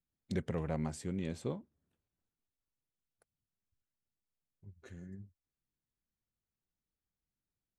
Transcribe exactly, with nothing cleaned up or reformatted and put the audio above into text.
de programación y eso. Ok.